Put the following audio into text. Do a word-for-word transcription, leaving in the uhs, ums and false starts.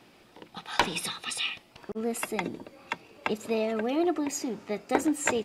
A police officer. Listen, if they're wearing a blue suit that doesn't say